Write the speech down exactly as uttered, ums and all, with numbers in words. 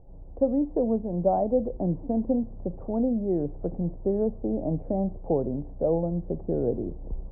Teresa was indicted and sentenced to twenty years for conspiracy and transporting stolen securities.